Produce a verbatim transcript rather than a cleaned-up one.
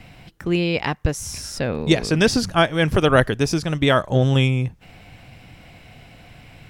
weekly episode. Yes, and this is, uh, and for the record, this is going to be our only